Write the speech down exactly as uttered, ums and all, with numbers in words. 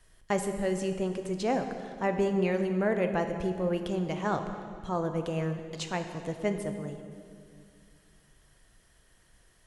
I suppose you think it's a joke, our being nearly murdered by the people we came to help, Paula began, a trifle defensively.